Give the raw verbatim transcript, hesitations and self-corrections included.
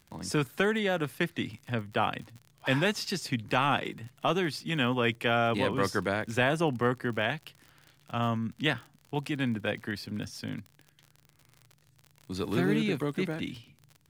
So thirty out of fifty have died. Wow. And that's just who died. Others, you know, like... Uh, yeah, what broke was, her back. Zazzle broke her back. Um, yeah, we'll get into that gruesomeness soon. Was it Lulu that broke her back?